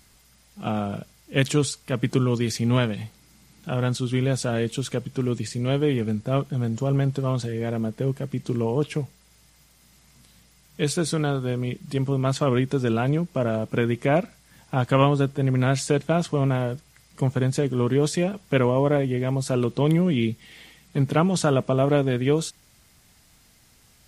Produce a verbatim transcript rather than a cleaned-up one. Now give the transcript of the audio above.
Uh, Hechos capítulo diecinueve. Abran sus Biblias a Hechos capítulo diecinueve y eventual, eventualmente vamos a llegar a Mateo capítulo ocho. Este es uno de mis tiempos más favoritos del año para predicar. Acabamos de terminar Steadfast, fue una conferencia gloriosa, pero ahora llegamos al otoño y entramos a la palabra de Dios.